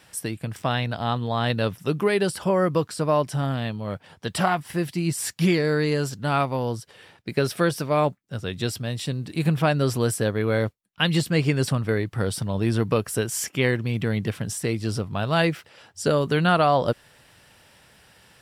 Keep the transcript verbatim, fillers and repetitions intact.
that you can find online of the greatest horror books of all time or the top fifty scariest novels. Because first of all, as I just mentioned, you can find those lists everywhere. I'm just making this one very personal. These are books that scared me during different stages of my life, so they're not all